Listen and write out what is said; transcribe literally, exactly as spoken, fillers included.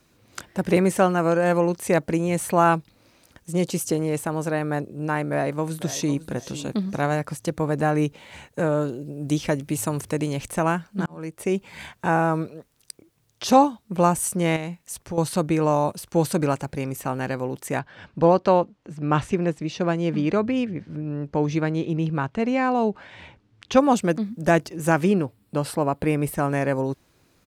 Tá priemyselná revolúcia priniesla znečistenie samozrejme najmä aj vo vzduší, pretože uh-huh. práve ako ste povedali, dýchať by som vtedy nechcela na ulici. Um, čo vlastne spôsobilo, spôsobila tá priemyselná revolúcia? Bolo to masívne zvyšovanie výroby, používanie iných materiálov? Čo môžeme uh-huh. dať za vinu doslova priemyselnej revolúcie?